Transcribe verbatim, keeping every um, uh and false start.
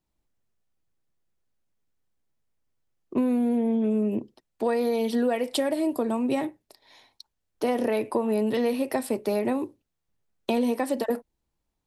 Mm, pues lugares chéveres en Colombia, te recomiendo el eje cafetero. El eje cafetero